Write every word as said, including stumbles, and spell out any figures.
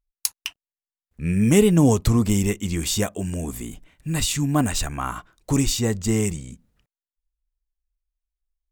Mary no turugeire irio cia umuthi na ciuma na cama kuri cia Jerry.